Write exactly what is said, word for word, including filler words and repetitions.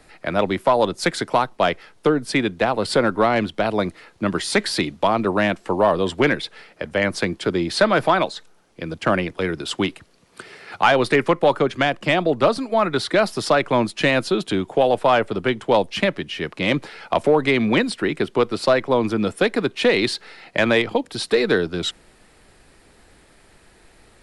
And that'll be followed at six o'clock by third-seeded Dallas Center Grimes battling number six seed Bondurant Farrar. Those winners advancing to the semifinals in the tourney later this week. Iowa State football coach Matt Campbell doesn't want to discuss the Cyclones' chances to qualify for the Big twelve championship game. A four-game win streak has put the Cyclones in the thick of the chase, and they hope to stay there this